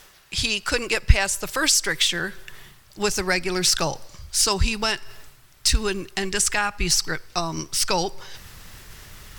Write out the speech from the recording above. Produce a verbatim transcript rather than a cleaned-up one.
he couldn't get past the first stricture with a regular scope. So he went to an endoscopy script, um, scope.